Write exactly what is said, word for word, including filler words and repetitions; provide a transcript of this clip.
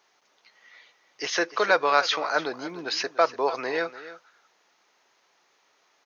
Et cette collaboration anonyme ne s'est pas bornée